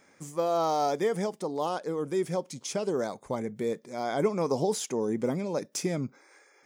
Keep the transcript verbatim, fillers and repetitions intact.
Uh, they have helped a lot, or they've helped each other out quite a bit. Uh, I don't know the whole story, but I'm going to let Tim